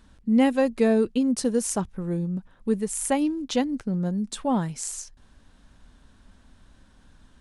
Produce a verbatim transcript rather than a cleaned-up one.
Never go into the supper room with the same gentleman twice.